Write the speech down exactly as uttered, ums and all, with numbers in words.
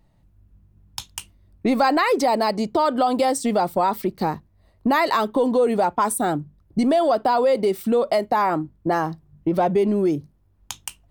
River Niger na the third longest river for Africa. Nile and Congo river pass am. The main water wey dey flow enter am na River Benue.